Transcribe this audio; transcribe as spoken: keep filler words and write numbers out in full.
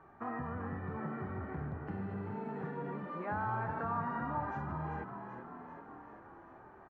Jártam most